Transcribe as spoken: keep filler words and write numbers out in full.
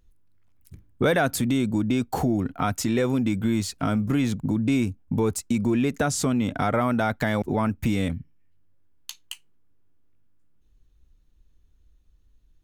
Weather today go dey cool at eleven degrees and breeze go dey, but e go later sunny around that kind one p m